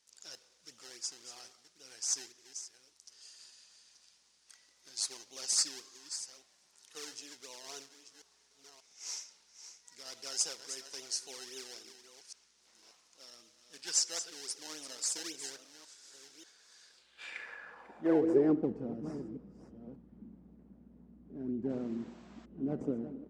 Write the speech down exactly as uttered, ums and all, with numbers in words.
at the grace of God that I see. I just want to bless you, encourage you to go on. God does have great things for you, and um, it just struck me this morning when I was sitting here. You're an example to us, and um, and that's a